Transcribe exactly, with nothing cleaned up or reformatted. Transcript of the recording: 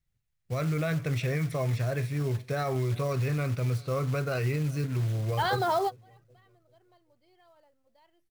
وقال له لا انت مش هينفع ومش عارف ايه وبتاع، وتقعد هنا انت مستواك بدأ ينزل اه، ووصل. ما هو خرج بقى من غير ما المديرة ولا المدرس